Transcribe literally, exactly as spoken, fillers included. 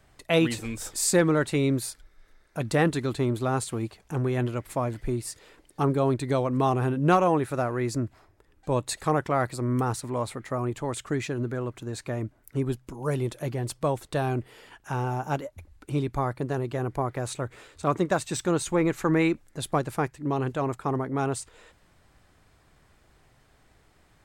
eight reasons. Similar teams, identical teams last week, and we ended up five apiece. I'm going to go at Monaghan, not only for that reason, but Conor Clark is a massive loss for Tyrone. He tore his cruciate in the build-up to this game. He was brilliant against both Down uh, at Healy Park and then again at Park Esler. So I think that's just going to swing it for me, despite the fact that Monaghan don't have Conor McManus.